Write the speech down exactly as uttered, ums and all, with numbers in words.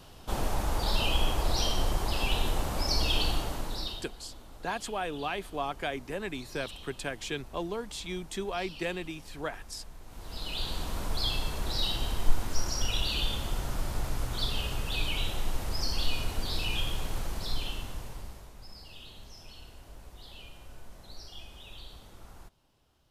That's why LifeLock Identity Theft Protection alerts you to identity threats.